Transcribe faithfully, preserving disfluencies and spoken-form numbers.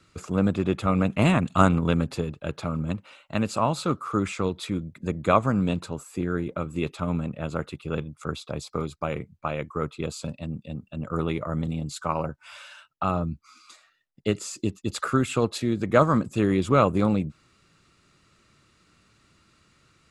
limited atonement and unlimited atonement. And it's also crucial to the governmental theory of the atonement, as articulated first, I suppose, by, by Grotius and, and, and an early Arminian scholar. Um, it's, it, it's crucial to the government theory as well. The only